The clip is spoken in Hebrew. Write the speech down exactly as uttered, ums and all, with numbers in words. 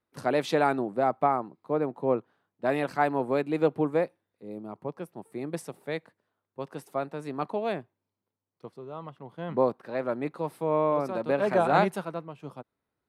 התחלף שלנו, והפעם, קודם כל, דניאל חיימוב, אוהד ליברפול, ומהפודקאסט מופיעים בספק, פודקאסט פנטזי, מה קורה? טוב, תודה, מה שלומכם? בוא, תקרב למיקרופון, דבר חזק. רגע, אני צריך לדעת משהו אחד.